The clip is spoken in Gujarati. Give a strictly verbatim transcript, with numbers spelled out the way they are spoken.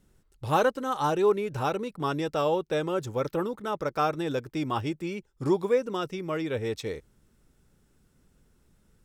ભારતના આર્યોની ધાર્મિક માન્યતાઓ તેમજ વર્તણૂકના પ્રકારને લગતી માહિતી ઋગ્વેદમાંથી મળી રહે છે.